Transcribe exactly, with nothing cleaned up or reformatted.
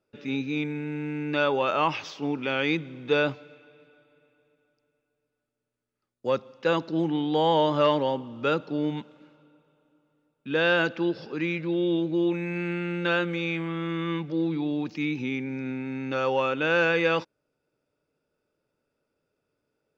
وأحصوا العدة واتقوا الله ربكم لا تخرجوهن من بيوتهن ولا يخرجن